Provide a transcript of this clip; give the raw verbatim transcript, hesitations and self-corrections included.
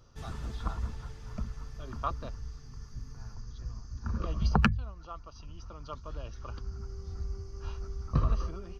Le rifatte? Eh, hai visto che c'era un jump a sinistra e un jump a destra? Adesso